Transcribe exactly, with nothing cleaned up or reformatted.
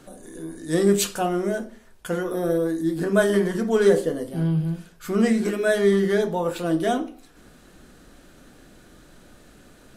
yengib chiqqanini yigirma yilligi bo'layotgan ekan. Shuni yigirma yilga bag'ishlangan